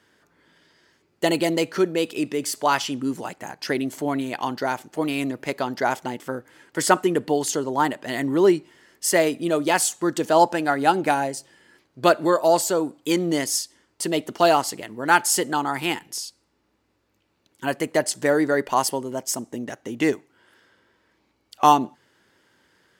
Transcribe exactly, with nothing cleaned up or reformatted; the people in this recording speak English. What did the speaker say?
then again, they could make a big splashy move like that, trading Fournier on draft, Fournier and their pick on draft night for, for something to bolster the lineup and, and really say, you know, yes, we're developing our young guys, but we're also in this to make the playoffs again. We're not sitting on our hands. And I think that's very, very possible that that's something that they do. Um,